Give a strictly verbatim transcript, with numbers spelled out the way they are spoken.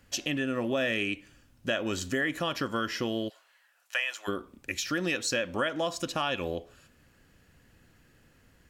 ended in a way that was very controversial. Fans were extremely upset. Bret lost the title.